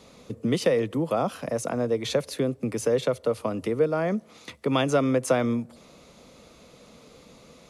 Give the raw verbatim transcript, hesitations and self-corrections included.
Mit Michael Durach, er ist einer der geschäftsführenden Gesellschafter von Develay, gemeinsam mit seinem